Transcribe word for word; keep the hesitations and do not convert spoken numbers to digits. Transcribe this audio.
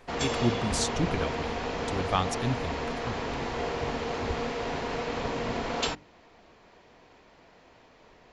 It would be stupid of me to advance anything of the kind.